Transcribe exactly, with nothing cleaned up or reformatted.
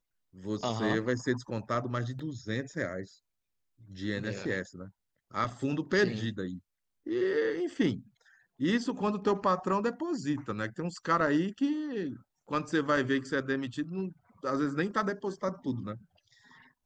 você Aham. vai ser descontado mais de duzentos reais de É. I N S S, né? A fundo Sim. perdido aí. E, enfim, isso quando o teu patrão deposita, né? Que tem uns caras aí que, quando você vai ver que você é demitido, não- às vezes nem tá depositado tudo, né?